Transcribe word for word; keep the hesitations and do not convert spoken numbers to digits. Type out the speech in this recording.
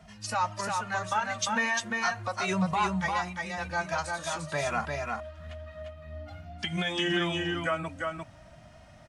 sa personal, sa personal management, management at pati yung bank, kaya hindi nagagastos yung pera. Tignan niyo yung gano'ng gano'ng